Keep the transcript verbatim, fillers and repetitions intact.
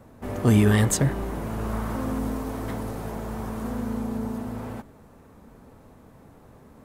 Will you answer?